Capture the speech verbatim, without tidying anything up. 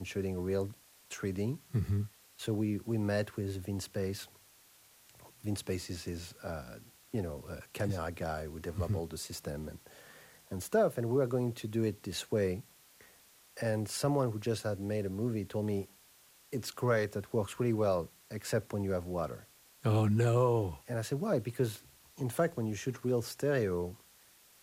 shooting real three D. Mm-hmm. So we, we met with VinSpace. VinSpace is, is uh, you know, a camera guy who developed mm-hmm. all the system and, and stuff. And we were going to do it this way. And someone who just had made a movie told me, it's great, that works really well, except when you have water. Oh, no. And I said, why? Because, in fact, when you shoot real stereo,